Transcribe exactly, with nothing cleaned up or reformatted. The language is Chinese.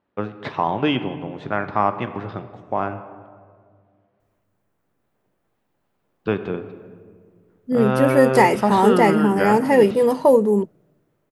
呃长的一种东西，但是它并不是很宽。对对，嗯，就是嗯，窄它长窄长的，然后是圆它有一定的柱体，厚度吗？